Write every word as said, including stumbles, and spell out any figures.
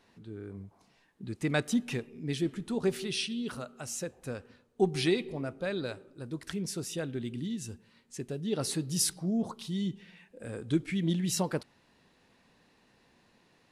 de, de thématiques, mais je vais plutôt réfléchir à cet objet qu'on appelle la doctrine sociale de l'Église, c'est-à-dire à ce discours qui, euh, depuis mille huit cent quatre-vingt,